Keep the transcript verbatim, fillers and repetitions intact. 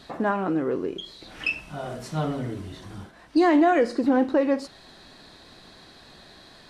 Not on the release. Uh, it's not on the release, no. Yeah, I noticed, because when I played it...